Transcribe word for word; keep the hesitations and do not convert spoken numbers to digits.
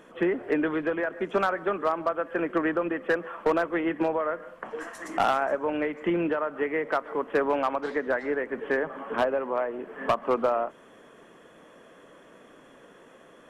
Individually, আর পিছনে আরেকজন drum বাজাচ্ছেন, একটু রিদম দিচ্ছেন, ওনাকে ঈদ মোবারক। এবং এই টিম যারা জেগে কাজ করছে এবং আমাদেরকে জাগিয়ে রেখেছে, হায়দার ভাই, পাত্রদা,